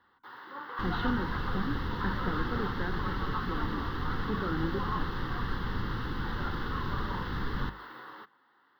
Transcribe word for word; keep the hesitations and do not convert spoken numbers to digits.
Això no obstant, està localitzat especialment i poden adoptar-se.